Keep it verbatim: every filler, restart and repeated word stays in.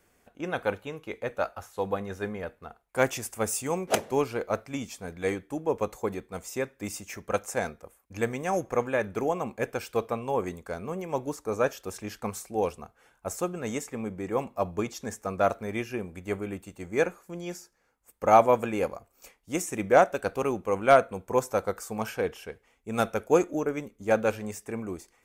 И на картинке это особо незаметно. Качество съемки тоже отлично, для ютуба подходит на все тысячу процентов. Для меня управлять дроном это что-то новенькое, но не могу сказать, что слишком сложно. Особенно если мы берем обычный стандартный режим, где вы летите вверх-вниз, вправо-влево. Есть ребята, которые управляют ну просто как сумасшедшие. И на такой уровень я даже не стремлюсь.